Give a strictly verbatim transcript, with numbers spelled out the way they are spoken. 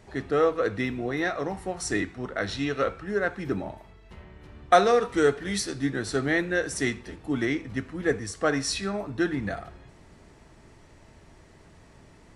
des moyens renforcés pour agir plus rapidement. Alors que plus d'une semaine s'est écoulée depuis la disparition de Lina.